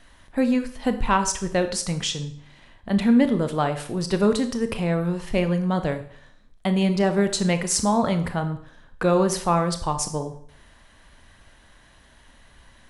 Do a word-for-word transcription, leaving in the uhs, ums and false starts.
Her youth had passed without distinction, and her middle of life was devoted to the care of a failing mother, and the endeavour to make a small income go as far as possible.